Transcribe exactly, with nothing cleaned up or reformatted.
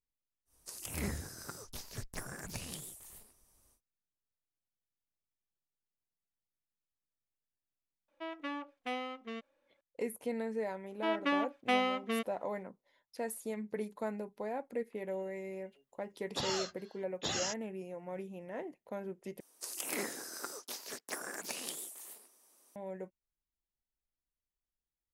Es que no sé, a mí la verdad no me gusta, o bueno, o sea, siempre y cuando pueda, prefiero ver cualquier serie, película, lo que sea en el idioma original, con subtítulos. No lo